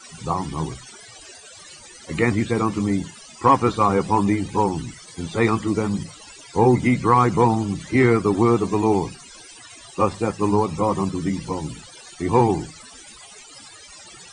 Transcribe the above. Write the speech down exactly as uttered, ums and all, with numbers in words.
thou knowest. Again he said unto me, Prophesy upon these bones, and say unto them, O ye dry bones, hear the word of the Lord. Thus saith the Lord God unto these bones, Behold,